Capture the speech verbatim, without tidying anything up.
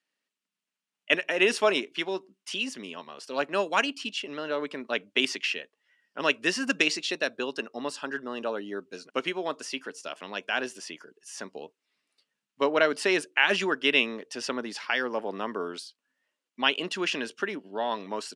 And it is funny. People tease me almost. They're like, no, why do you teach in Million Dollar Weekend like basic shit? I'm like, this is the basic shit that built an almost one hundred million dollars a year business. But people want the secret stuff. And I'm like, that is the secret. It's simple. But what I would say is, as you are getting to some of these higher level numbers, my intuition is pretty wrong most of